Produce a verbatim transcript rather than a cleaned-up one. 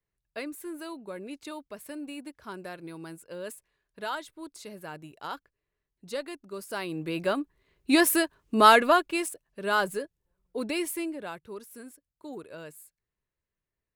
أمۍ سٕنٛزو گۄڈنِچو پسندیدٕ خانٛدارِنیٚو منٛز ٲس راجپوت شہزادی اکھ جگت گوساییٖن بیگم، یۄسہٕ مارواڈ کِس رازٕ اُدے سنگھ راٹھور سٕنٛز کوٗر ٲس۔